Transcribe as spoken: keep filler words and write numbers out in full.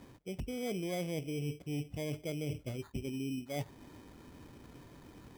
Beth yw'r enw a rhoddir y cwch ar ystafell sydd yn Lunfa?